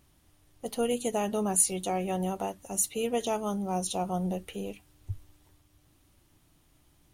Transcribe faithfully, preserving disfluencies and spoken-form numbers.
به طوری که در دو مسیر جریان یابد: از پیر به جوان و از جوان به پیر.